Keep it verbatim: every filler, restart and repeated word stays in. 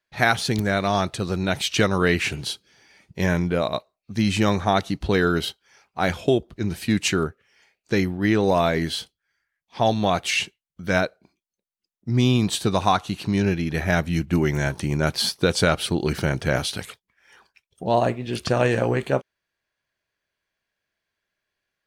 passing that on to the next generations. And uh, these young hockey players, I hope in the future they realize how much that means to the hockey community to have you doing that, Dean. That's that's absolutely fantastic. Well, I can just tell you, I wake up